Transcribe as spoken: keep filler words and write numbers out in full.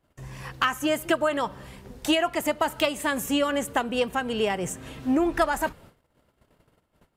Así es que, bueno, quiero que sepas que hay sanciones también familiares. Nunca vas a